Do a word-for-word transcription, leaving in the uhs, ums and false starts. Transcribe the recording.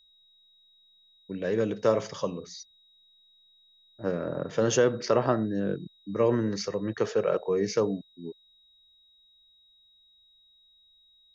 واللعيبه اللي بتعرف تخلص. آه، فانا شايف بصراحه ان برغم ان سيراميكا فرقه كويسه و-